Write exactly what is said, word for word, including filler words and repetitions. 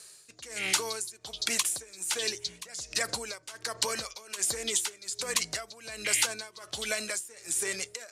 Ngozi kupitse nseli yakula baka polo ono seni seni story yabulanda sana bakulanda seni